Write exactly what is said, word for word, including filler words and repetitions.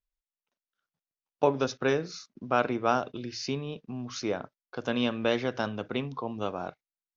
Poc després va arribar Licini Mucià, que tenia enveja tant de Prim com de Var.